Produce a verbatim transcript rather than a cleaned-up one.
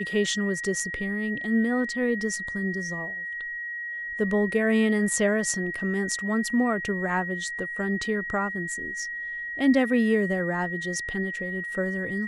Education was disappearing and military discipline dissolved. The Bulgarian and Saracen commenced once more to ravage the frontier provinces, and every year their ravages penetrated further inland.